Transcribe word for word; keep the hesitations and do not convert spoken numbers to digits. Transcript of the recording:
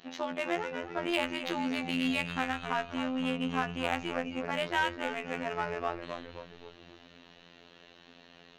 छोटे में ना कभी ऐसी चूज़ी थी, ये खाना खाती हूँ, ये नहीं खाती, ऐसी बड़ी थी, परेशान थे मेरे से घर वाले।